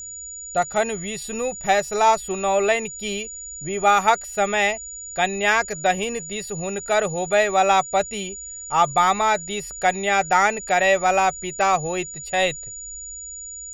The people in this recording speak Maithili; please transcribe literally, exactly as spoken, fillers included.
तखन विष्णु फैसला सुनओलनि कि विवाहक समय कन्याक दहिन दिस हुनकर होबयवला पति आ बामा दिस कन्यादान करयवला पिता होइत छथि।